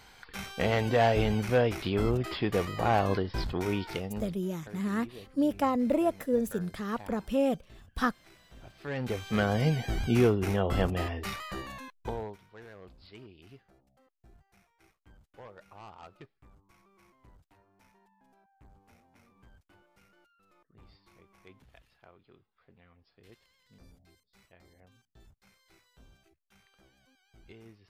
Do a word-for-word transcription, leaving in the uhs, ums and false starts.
And I invite you to the wildest weekend เตรียนะคะมีการเรียกคืนสินค้าประเภทผัก A friend of mine, you know him as Old World G or Og. At least I think that's how you pronounce it in Instagram. Is